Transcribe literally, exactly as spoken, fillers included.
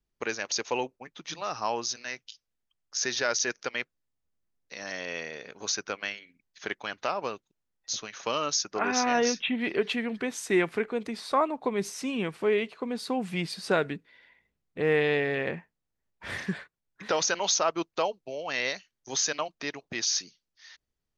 Por exemplo, você falou muito de Lan House, né? Que Você já, você também, é, você também frequentava sua infância, Ah, eu adolescência? tive, eu tive um P C. Eu frequentei só no comecinho, foi aí que começou o vício, sabe? É. Então você não sabe o tão bom é você não ter um P C.